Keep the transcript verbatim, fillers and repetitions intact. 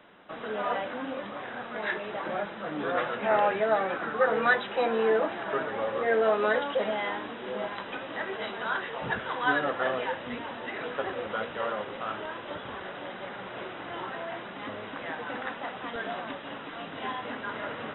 Oh, you little, little munchkin, you. You're a little munchkin. Yeah. Everything, huh? That's a lot of fun. Yeah, things to do. Stuff in the backyard all the time.